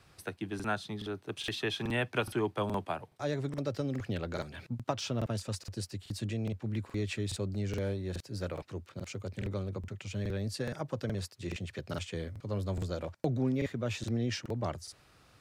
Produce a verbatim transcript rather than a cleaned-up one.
jest taki wyznacznik, że te przejścia jeszcze nie pracują pełną parą. A jak wygląda ten ruch nielegalny? Patrzę na Państwa statystyki, codziennie publikujecie i są dni, że jest zero prób na przykład nielegalnego przekroczenia granicy, a potem jest dziesięć, piętnaście, potem znowu zero. Ogólnie chyba się zmniejszyło bardzo.